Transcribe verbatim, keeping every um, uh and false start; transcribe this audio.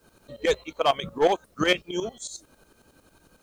get economic growth. Great news.